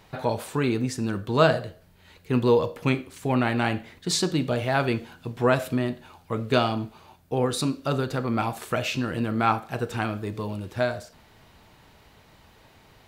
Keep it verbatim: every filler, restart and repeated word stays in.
alcohol free, at least in their blood, can blow a zero point four nine nine just simply by having a breath mint or gum or some other type of mouth freshener in their mouth at the time of they blow in the test.